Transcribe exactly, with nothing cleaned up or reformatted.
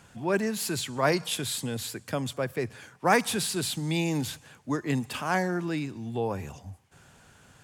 What is this righteousness that comes by faith? Righteousness means we're entirely loyal.